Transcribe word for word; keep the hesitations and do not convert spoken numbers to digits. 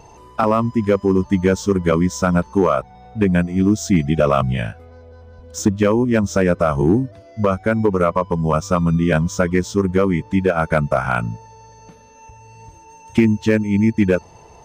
Alam tiga puluh tiga surgawi sangat kuat, dengan ilusi di dalamnya. Sejauh yang saya tahu, bahkan beberapa penguasa mendiang sage surgawi tidak akan tahan. Qin Chen ini tidak